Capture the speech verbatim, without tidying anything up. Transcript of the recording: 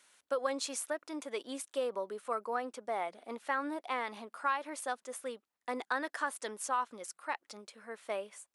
But when she slipped into the east gable before going to bed and found that Anne had cried herself to sleep, an unaccustomed softness crept into her face.